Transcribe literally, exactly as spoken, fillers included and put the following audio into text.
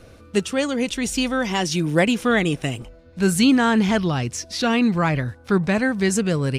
The trailer hitch receiver has you ready for anything. The xenon headlights shine brighter for better visibility.